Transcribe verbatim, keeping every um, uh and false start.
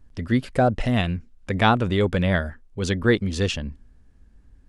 The Greek god Pan, the god of the open air, was a great musician.